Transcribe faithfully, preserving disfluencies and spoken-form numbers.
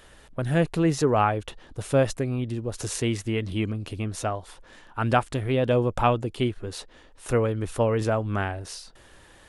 When Hercules arrived, the first thing he did was to seize the Inhuman King himself, and after he had overpowered the keepers, throw him before his own mares.